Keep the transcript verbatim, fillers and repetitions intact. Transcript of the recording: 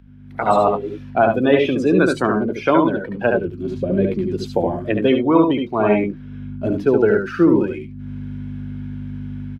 Uh, uh, the nations in this tournament have shown their competitiveness by making it this far, and they will be playing until they're truly